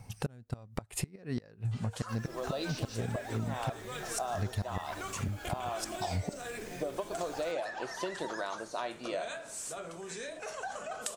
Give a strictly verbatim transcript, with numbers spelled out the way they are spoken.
utav bakterier. Man kan the relationship between um, God. Um, the book of Hosea is centered around this idea.